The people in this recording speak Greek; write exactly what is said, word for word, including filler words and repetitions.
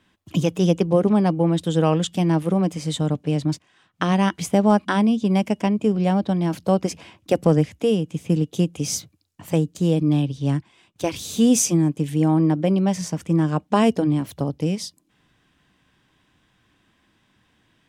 Γιατί, γιατί μπορούμε να μπούμε στους ρόλους και να βρούμε τις ισορροπίες μας. Άρα πιστεύω αν η γυναίκα κάνει τη δουλειά με τον εαυτό της και αποδεχτεί τη θηλυκή της θεϊκή ενέργεια και αρχίσει να τη βιώνει, να μπαίνει μέσα σε αυτή, να αγαπάει τον εαυτό της,